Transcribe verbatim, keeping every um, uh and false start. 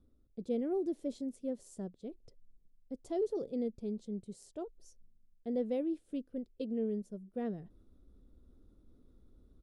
a general deficiency of subject, a total inattention to stops, and a very frequent ignorance of grammar.